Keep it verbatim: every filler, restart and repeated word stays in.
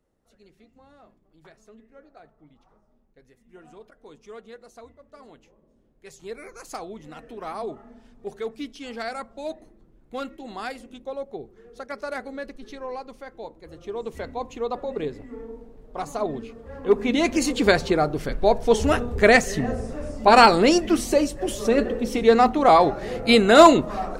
Significa uma inversão de prioridade política. Quer dizer, priorizou outra coisa. Tirou dinheiro da saúde para botar onde? Porque esse dinheiro era da saúde, natural. Porque o que tinha já era pouco, quanto mais o que colocou. O secretário argumenta que tirou lá do FECOP. Quer dizer, tirou do FECOP, tirou da pobreza. Para a saúde. Eu queria que se tivesse tirado do FECOP fosse um acréscimo. Para além dos seis por cento que seria natural. E não